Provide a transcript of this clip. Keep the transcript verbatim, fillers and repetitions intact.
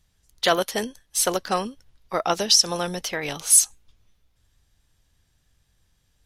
gelatin, silicone, or other similar materials.